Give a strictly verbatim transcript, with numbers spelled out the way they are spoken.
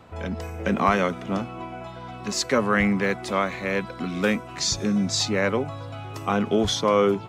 an, an eye-opener, discovering that I had links in Seattle and also